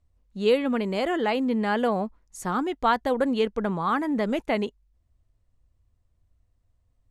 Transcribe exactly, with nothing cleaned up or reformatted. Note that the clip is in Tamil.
ஏழு மணி நேரம் லைன் நின்னாலும் சாமி பார்த்தவுடன் ஏற்படும் ஆனந்தமே தனி.